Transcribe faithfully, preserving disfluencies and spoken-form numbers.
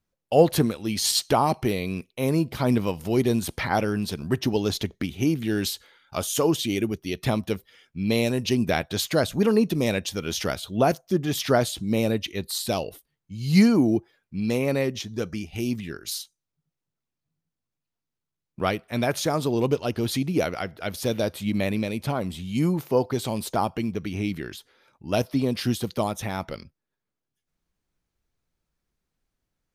ultimately stopping any kind of avoidance patterns and ritualistic behaviors associated with the attempt of managing that distress. We don't need to manage the distress. Let the distress manage itself. You manage the behaviors, right? And that sounds a little bit like O C D. I've, I've, I've said that to you many, many times. You focus on stopping the behaviors. Let the intrusive thoughts happen.